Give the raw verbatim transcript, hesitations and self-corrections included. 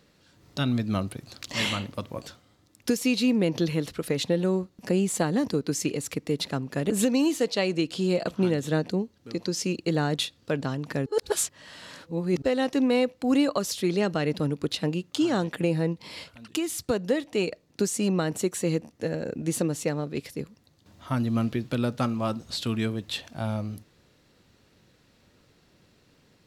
ਧਨਮਿਤ ਮਨਪ੍ਰੀਤ, ਮਿਹਰਬਾਨੀ ਬਹੁਤ ਬਹੁਤ। ਤੁਸੀਂ ਜੀ ਮੈਂਟਲ ਹੈਲਥ ਪ੍ਰੋਫੈਸ਼ਨਲ ਹੋ, ਕਈ ਸਾਲਾਂ ਤੋਂ ਤੁਸੀਂ ਇਸ ਖਿੱਤੇ 'ਚ ਕੰਮ ਕਰ ਰਹੇ, ਜ਼ਮੀਨੀ ਸੱਚਾਈ ਦੇਖੀ ਹੈ ਆਪਣੀ ਨਜ਼ਰਾਂ ਤੋਂ ਅਤੇ ਤੁਸੀਂ ਇਲਾਜ ਪ੍ਰਦਾਨ ਕਰ ਬਸ ਉਹੀ। ਪਹਿਲਾਂ ਤਾਂ ਮੈਂ ਪੂਰੇ ਆਸਟ੍ਰੇਲੀਆ ਬਾਰੇ ਤੁਹਾਨੂੰ ਪੁੱਛਾਂਗੀ, ਕੀ ਆંકੜੇ ਹਨ, ਕਿਸ ਪੱਧਰ 'ਤੇ ਤੁਸੀਂ ਮਾਨਸਿਕ ਸਿਹਤ ਦੀ ਸਮੱਸਿਆਵਾਂ ਵੇਖਦੇ ਹੋ? ਹਾਂਜੀ ਮਨਪ੍ਰੀਤ, ਪਹਿਲਾਂ ਧੰਨਵਾਦ ਸਟੂਡੀਓ ਵਿੱਚ